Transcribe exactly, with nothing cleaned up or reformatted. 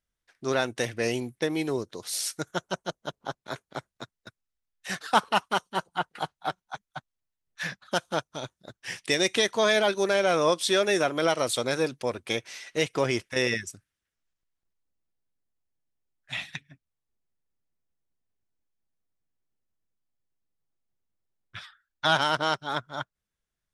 durante veinte minutos. Tienes que escoger alguna de las dos opciones y darme las razones del por qué escogiste eso.